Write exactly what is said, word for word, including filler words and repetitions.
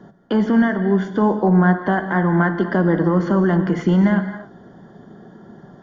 Es un arbusto o mata aromática verdosa o blanquecina,